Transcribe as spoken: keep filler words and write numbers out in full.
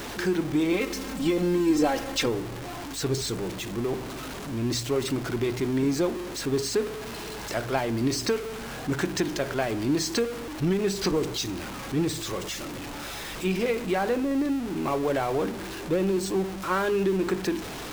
ክርቤት የሚይዛቸው ስብስቦች ብሎ ሚኒስትሮች ምክር ቤት የሚይዘው ስብስብ ጠቅላይ ሚኒስትር ምክትል ጠቅላይ ሚኒስትር ሚኒስትሮችና ሚኒስትሮች ነው ይሄ ያለምንም ማወላወል በንጹህ አንድ ምክትል